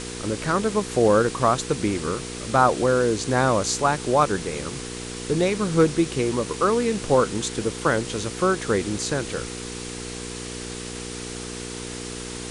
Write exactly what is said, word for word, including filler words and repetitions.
On the count of a ford across the Beaver, about where is now a slack water dam, the neighborhood became of early importance to the French as a fur trading center.